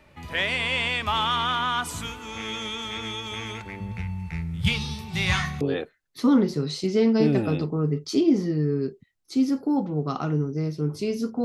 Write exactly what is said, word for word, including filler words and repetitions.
そうなんですよ。自然が豊かなところでチーズ、チーズ工房があるので、そのチーズ工